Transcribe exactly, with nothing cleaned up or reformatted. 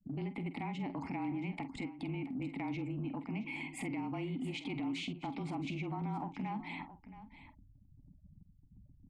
byly ty vitráže ochráněny, tak před těmi vitrážovými okny se dávají ještě další tato zamřížovaná okna.